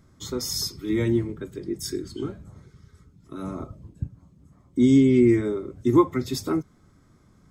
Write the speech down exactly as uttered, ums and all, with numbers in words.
С влиянием католицизма. И его протестант